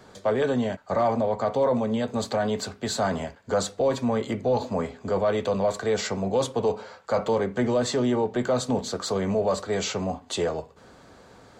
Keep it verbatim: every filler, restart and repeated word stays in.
Исповедание, равного которому нет на страницах Писания. «Господь мой и Бог мой», — говорит он воскресшему Господу, который пригласил его прикоснуться к своему воскресшему телу.